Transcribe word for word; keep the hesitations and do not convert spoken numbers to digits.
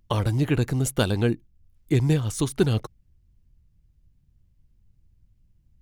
അടഞ്ഞുകിടക്കുന്ന സ്ഥലങ്ങൾ എന്നെ അസ്വസ്ഥനാക്കും.